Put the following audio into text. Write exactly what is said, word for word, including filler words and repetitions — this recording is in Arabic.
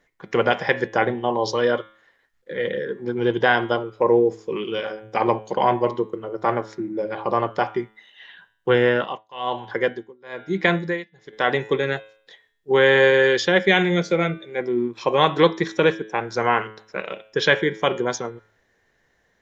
كنت بدأت أحب التعليم من وأنا صغير. آه، من البداية بقى من الحروف وتعلم القرآن، برضو كنا بنتعلم في الحضانة بتاعتي، وأرقام والحاجات دي كلها. دي كان بدايتنا في التعليم كلنا. وشايف يعني مثلا إن الحضانات دلوقتي اختلفت عن زمان، فأنت شايف إيه الفرق مثلا؟